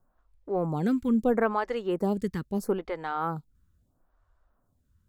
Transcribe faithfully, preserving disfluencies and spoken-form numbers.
உன் மனம் புண்படுற மாதிரி ஏதாவது தப்பா சொல்லிட்டேனா?